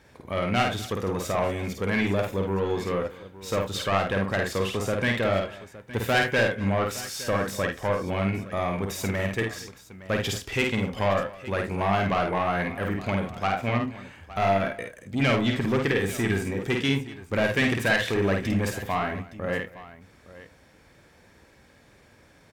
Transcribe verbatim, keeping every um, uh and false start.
uh, not just with the Lassallians, but any left liberals or self-described democratic socialists. I think uh, the fact that Marx starts like part one um, with semantics, like just picking apart like line by line every point of the platform. Uh, you know, you could look at it and see it as nitpicky, but I think it's actually like demystifying, right?